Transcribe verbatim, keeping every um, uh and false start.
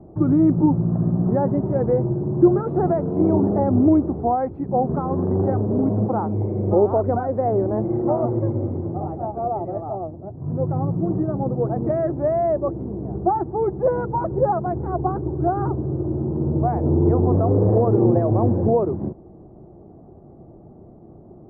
limpo. E a gente vai ver se o meu chevetinho é muito forte ou o carro do Kiki é muito fraco. Ou qual que é mais velho, né? Olha lá, vai lá, vai lá. Se meu carro não fundir na mão do Boquinha. Vai ferver, Boquinha. Vai fundir, Boquinha, vai acabar com o carro. Mano, eu vou dar um couro no Léo, mas um couro.